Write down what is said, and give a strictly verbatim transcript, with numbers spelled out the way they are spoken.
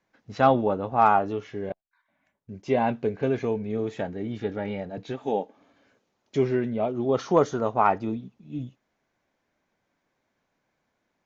你像我的话，就是你既然本科的时候没有选择医学专业，那之后就是你要如果硕士的话，就